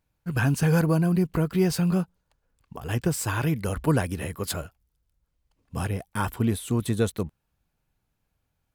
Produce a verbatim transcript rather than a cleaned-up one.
भान्साघर बनाउने प्रक्रियासँग मलाई त साह्रै डर पो लागिरहेको छ। भरे आफूले सोचेजस्तो